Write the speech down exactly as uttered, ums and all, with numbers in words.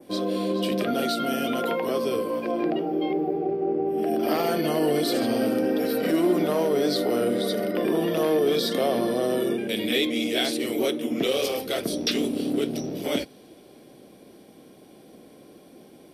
Treat the next man like a brother. And I know it's hard. If you know it's worse, then you know it's hard. And they be asking, what do love got to do with the point?